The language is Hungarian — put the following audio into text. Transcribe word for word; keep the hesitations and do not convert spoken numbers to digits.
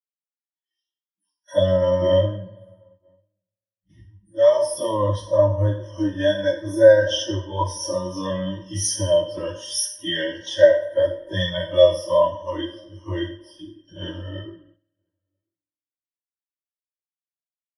De azt olvastam, hogy, hogy ennek az első boss az olyan iszonyatos skill check, tehát tényleg az van, hogy, hogy